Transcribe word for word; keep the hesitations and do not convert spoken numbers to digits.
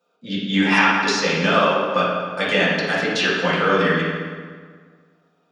you, you have to say no. But again, I think to your point earlier,